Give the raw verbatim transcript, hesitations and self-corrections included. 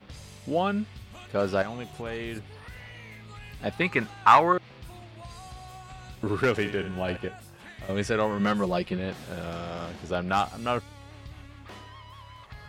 one, because I only played, I think, an hour. Really didn't like it. At least I don't remember liking it, because uh, I'm not. I'm not.